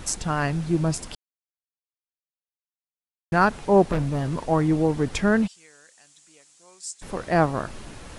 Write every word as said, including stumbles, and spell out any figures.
Next time you must not open them or you will return here and be a ghost forever.